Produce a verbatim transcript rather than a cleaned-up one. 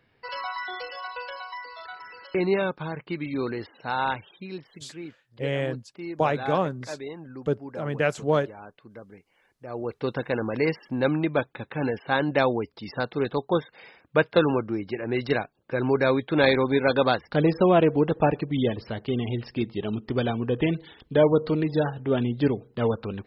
Kenya paarkii biyyoolessaa Hills Grit jedhamutti balaa qabeen lubbuu daawwattoota dabre. Daawwattoota kana malees namni bakka kana isaan daawwachiisaa ture tokkos battaluma du'e jedhamee jira. Galmoo daawwitu Naayiroobii irraa gabaase. Kaleessa waaree booda paarkii biyyaalessaa Kenya Hills Grit jedhamutti balaa mudateen daawwattoonni jaha du'anii jiru. Daawwattoonni